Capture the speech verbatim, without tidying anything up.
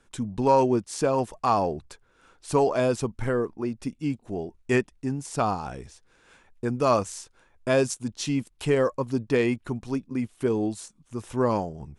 to blow itself out, so as apparently to equal it in size. And thus, as the chief care of the day completely fills the throne.